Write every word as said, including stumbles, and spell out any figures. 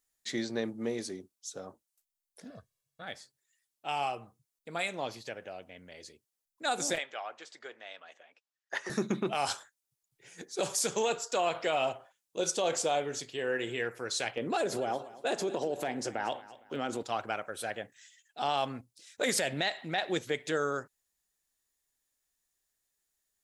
she's named Maisie. So oh, nice. Um, and my in-laws used to have a dog named Maisie. Not the oh. same dog, just a good name, I think. uh, so so let's talk. Uh, let's talk cybersecurity here for a second. Might as well. That's what the whole thing's about. We might as well talk about it for a second. Um, like I said, met met with Victor